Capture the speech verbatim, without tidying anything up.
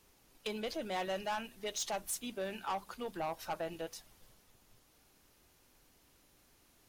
In Mittelmeerländern wird statt Zwiebeln auch Knoblauch verwendet.